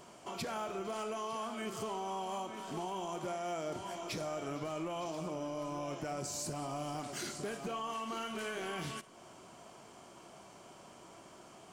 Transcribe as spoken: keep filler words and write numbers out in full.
کربلا میخوام مادر، کربلا دستم به دامنه